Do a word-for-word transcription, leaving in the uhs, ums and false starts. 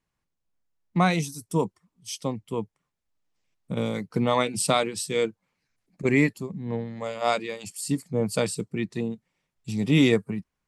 mais de topo, gestão de topo, uh, que não é necessário ser perito numa área em específico, não é necessário ser perito em engenharia, perito